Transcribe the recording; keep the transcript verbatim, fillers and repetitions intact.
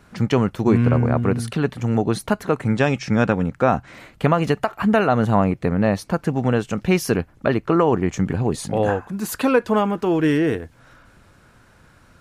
중점을 두고 있더라고요. 음. 아무래도 스켈레톤 종목은 스타트가 굉장히 중요하다 보니까 개막이 이제 딱 한 달 남은 상황이기 때문에 스타트 부분에서 좀 페이스를 빨리 끌어올릴 준비를 하고 있습니다. 어, 근데 스켈레톤 하면 또 우리